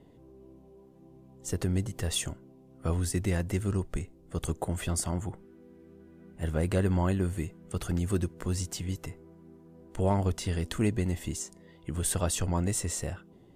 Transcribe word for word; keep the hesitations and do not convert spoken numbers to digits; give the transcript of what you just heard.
Cette méditation va vous aider à développer votre confiance en vous. Elle va également élever votre niveau de positivité. Pour en retirer tous les bénéfices, il vous sera sûrement nécessaire